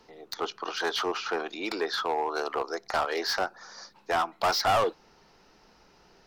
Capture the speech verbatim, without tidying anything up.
eh, los procesos febriles o de dolor de cabeza ya han pasado.